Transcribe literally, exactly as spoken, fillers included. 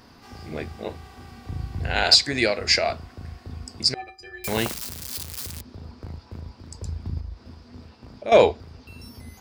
I'm like, well, ah, screw the auto shot. He's not up there originally. Oh.